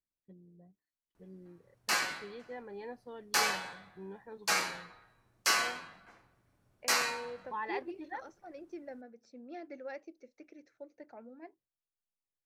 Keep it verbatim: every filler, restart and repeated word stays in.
في ال في السي دي كده مليانه صور لينا من واحنا صغيرين. آه، طب وعلى في قد ريحة كده أصلا انتي لما بتشميها دلوقتي بتفتكري طفولتك عموما؟